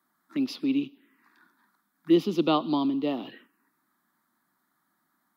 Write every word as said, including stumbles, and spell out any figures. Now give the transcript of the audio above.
Thanks, sweetie. This is about mom and dad.